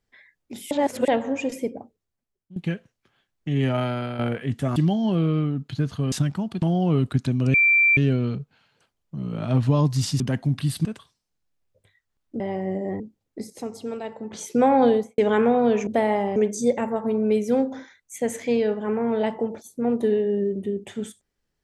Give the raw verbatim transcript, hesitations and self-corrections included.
J'avoue, je sais pas. Ok. Et euh, et t'as un sentiment, euh, peut-être cinq ans, peut-être, euh, que t'aimerais euh, euh, avoir d'ici d'accomplissement, peut-être? Euh, le sentiment d'accomplissement, euh, c'est vraiment, euh, je, bah, je me dis, avoir une maison, ça serait euh, vraiment l'accomplissement de, de tout